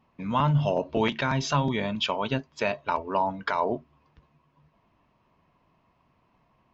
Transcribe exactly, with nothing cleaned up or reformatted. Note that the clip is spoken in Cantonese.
荃灣河背街收養左一隻流浪狗